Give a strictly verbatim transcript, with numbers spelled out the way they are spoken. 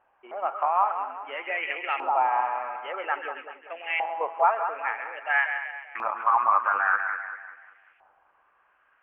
Rất là khó, dễ gây hiểu lầm và dễ bị lạm dụng công an vượt quá quyền hạn của người ta. Mong ở Đà Lạt.